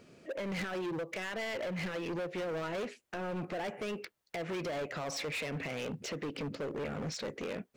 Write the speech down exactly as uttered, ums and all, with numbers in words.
and how you look at it and how you live your life. Um, but I think every day calls for champagne, to be completely honest with you.